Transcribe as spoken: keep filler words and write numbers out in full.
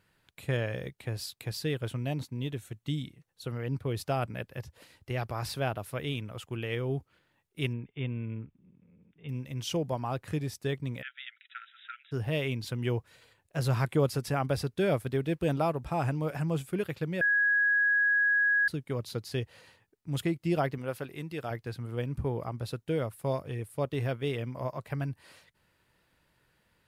kan, kan, kan se resonansen i det, fordi, som jeg var inde på i starten, at, at det er bare svært at for en at skulle lave en, en, en, en sober, meget kritisk dækning af V M-guitar, så samtidig have en, som jo altså, har gjort sig til ambassadør, for det er jo det, Brian Laudrup har. Han må, han må selvfølgelig reklamere, gjort sig til, måske ikke direkte, men i hvert fald indirekte, som vi var inde på, ambassadør for, øh, for det her V M, og, og kan man